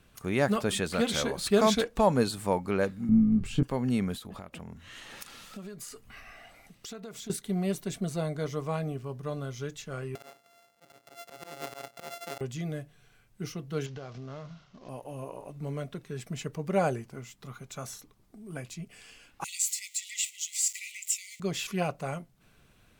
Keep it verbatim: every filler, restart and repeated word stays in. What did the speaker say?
Jak no, to się pierwszy, zaczęło? Skąd pierwszy... pomysł w ogóle? Przypomnijmy słuchaczom. No więc przede wszystkim my jesteśmy zaangażowani w obronę życia i rodziny już od dość dawna, o, o, od momentu, kiedyśmy się pobrali, to już trochę czas leci, ale stwierdziliśmy, że w skali całego świata